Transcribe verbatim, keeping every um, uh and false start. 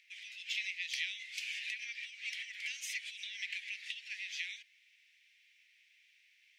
região, tem uma importância econômica para toda a região.